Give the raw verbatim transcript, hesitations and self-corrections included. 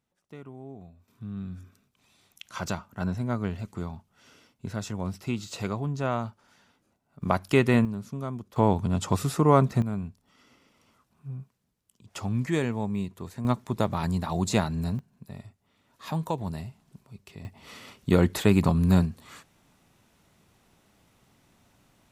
그대로 음, 가자라는 생각을 했고요. 이 사실 원스테이지 제가 혼자 맡게 된 순간부터 그냥 저 스스로한테는 음, 정규 앨범이 또 생각보다 많이 나오지 않는 네, 한꺼번에 뭐 이렇게 열 트랙이 넘는